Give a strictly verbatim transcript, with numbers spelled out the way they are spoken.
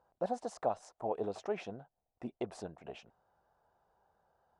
Let us discuss, for illustration, the Ibsen tradition.